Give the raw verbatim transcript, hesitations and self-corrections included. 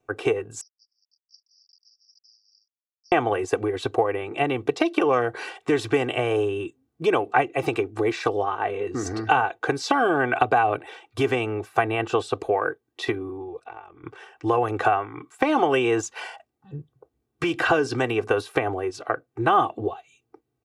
for kids, families that we are supporting. And in particular, there's been a, you know, I, I think a racialized mm-hmm. uh, concern about giving financial support to um, low-income families because many of those families are not white.